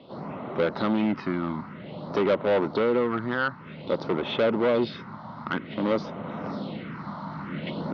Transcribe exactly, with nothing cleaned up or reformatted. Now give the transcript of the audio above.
They're coming to dig up all the dirt over here. That's where the shed was. Right, some of this.